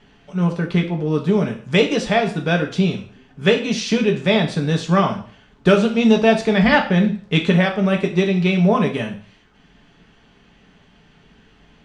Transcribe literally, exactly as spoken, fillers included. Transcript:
I don't know if they're capable of doing it. Vegas has the better team. Vegas should advance in this round. Doesn't mean that that's going to happen. It could happen like it did in game one again.